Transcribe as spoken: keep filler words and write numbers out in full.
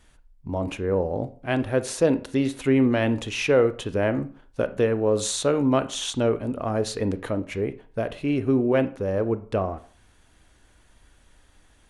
Montreal, and had sent these three men to show to them that there was so much snow and ice in the country that he who went there would die.